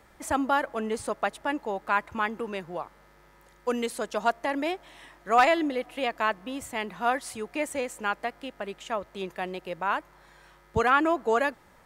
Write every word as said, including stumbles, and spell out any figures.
दिसंबर उन्नीस सौ पचपन को काठमांडू में हुआ। उन्नीस सौ चौहत्तर में रॉयल मिलिट्री अकादमी सेंडहर्स्ट यूके से स्नातक की परीक्षा उत्तीर्ण करने के बाद पुरानो गोरख